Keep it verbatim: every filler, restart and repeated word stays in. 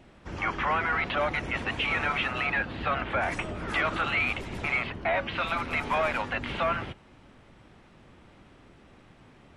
Your primary target is the Geonosian leader, Sun Fac. Delta Lead, it is absolutely vital that Sun